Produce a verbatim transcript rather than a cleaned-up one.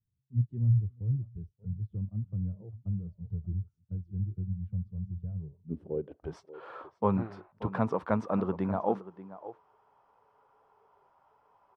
mit jemandem befreundet bist, dann bist du am Anfang ja auch anders unterwegs, als wenn du irgendwie schon zwanzig Jahre befreundet bist. Und du kannst auf ganz andere Dinge auf